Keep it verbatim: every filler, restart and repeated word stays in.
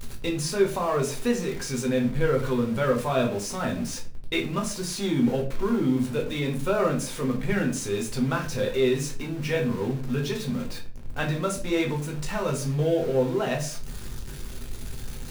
Insofar as physics is an empirical and verifiable science, it must assume or prove that the inference from appearances to matter is, in general, legitimate, and it must be able to tell us more or less